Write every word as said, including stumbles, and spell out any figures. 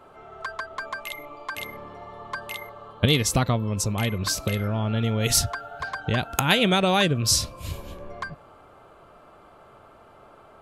I need to stock up on some items later on anyways. Yep, I am out of items.